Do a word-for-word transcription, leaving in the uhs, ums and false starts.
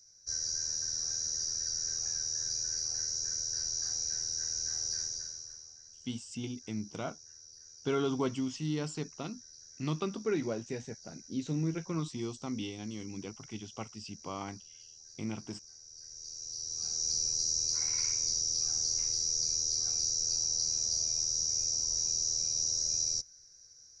Difícil entrar, pero los Wayuu sí aceptan, no tanto, pero igual sí aceptan. Y son muy reconocidos también a nivel mundial porque ellos participan en artes.